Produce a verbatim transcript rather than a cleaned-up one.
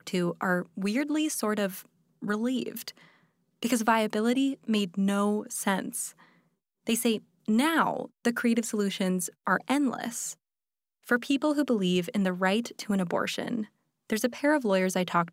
to are weirdly sort of relieved because viability made no sense. They say now the creative solutions are endless. For people who believe in the right to an abortion, there's a pair of lawyers I talked